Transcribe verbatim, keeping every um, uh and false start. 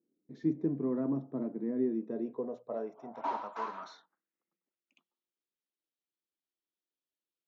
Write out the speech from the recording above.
Existen programas para crear y editar iconos para distintas plataformas.